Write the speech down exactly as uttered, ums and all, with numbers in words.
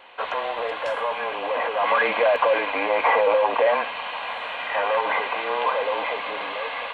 Delta Romeo, West America, calling the X, hello ten. Hello secure, hello security.